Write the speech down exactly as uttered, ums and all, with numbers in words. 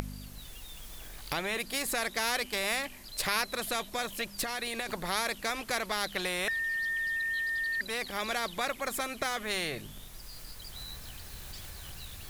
अमेरिकी सरकार के छात्र सब पर शिक्षा ऋणक भार कम करबाक लेल देख हमरा बड़ प्रसन्नता भेल।